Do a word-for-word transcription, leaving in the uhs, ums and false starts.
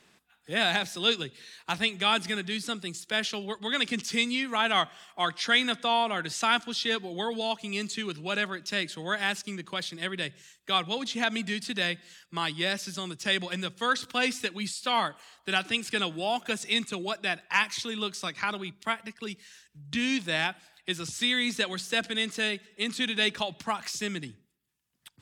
Yeah, absolutely. I think God's going to do something special. We're, we're going to continue, right, our, our train of thought, our discipleship, what we're walking into with whatever it takes. Where we're asking the question every day, God, what would you have me do today? My yes is on the table. And the first place that we start that I think is going to walk us into what that actually looks like, how do we practically do that, is a series that we're stepping into, into today called Proximity.